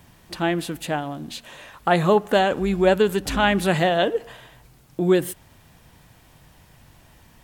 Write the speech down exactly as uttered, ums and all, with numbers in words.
times of challenge. I hope that we weather the times ahead with